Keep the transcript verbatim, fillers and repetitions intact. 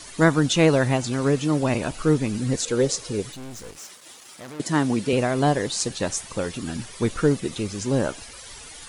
Reverend Shaler has an original way of proving the historicity of Jesus. Every time we date our letters, suggests the clergyman, we prove that Jesus lived.